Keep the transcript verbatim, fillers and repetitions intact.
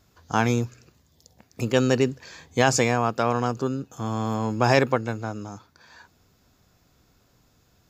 आणि एकंदरीत या सगळ्या वातावरणातून बाहेर पडताना